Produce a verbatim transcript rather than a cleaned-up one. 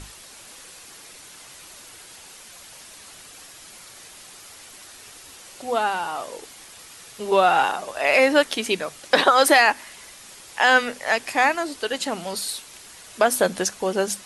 Wow, wow, eso aquí sí no. O sea, am, acá nosotros le echamos bastantes cosas